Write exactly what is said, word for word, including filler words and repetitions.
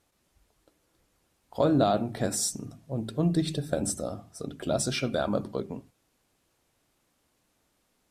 Rollladenkästen und undichte Fenster sind klassische Wärmebrücken.